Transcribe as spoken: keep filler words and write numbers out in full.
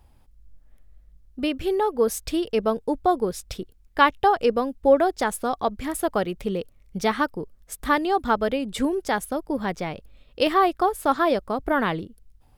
ବିଭିନ୍ନ ଗୋଷ୍ଠୀ ଏବଂ ଉପଗୋଷ୍ଠୀ କାଟ ଏବଂ ପୋଡ଼ ଚାଷ ଅଭ୍ୟାସ କରିଥିଲେ, ଯାହାକୁ ସ୍ଥାନୀୟ ଭାବରେ ଝୁମ୍ ଚାଷ କୁହାଯାଏ । ଏହା ଏକ ସହାୟକ ପ୍ରଣାଳୀ ।